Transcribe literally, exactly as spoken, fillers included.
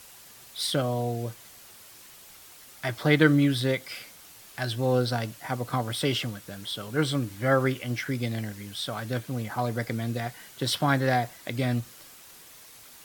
So I play their music as well as I have a conversation with them. So there's some very intriguing interviews. So I definitely highly recommend that. Just find that again